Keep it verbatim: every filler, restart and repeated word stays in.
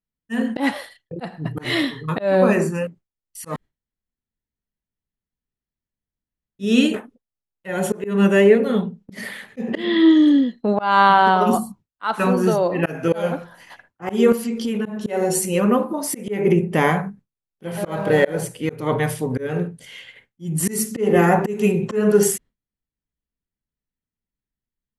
Uma É, coisa. E ela sabia nadar e eu não. Nossa, uau! tão Afundou. desesperador. Ah, Aí eu fiquei naquela assim, eu não conseguia gritar para falar para elas que eu estava me afogando e desesperada e tentando assim,